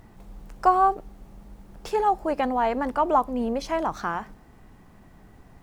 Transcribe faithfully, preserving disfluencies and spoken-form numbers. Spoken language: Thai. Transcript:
ก็ที่เราคุยกันไว้มันก็บล็อกนี้ไม่ใช่เหรอคะ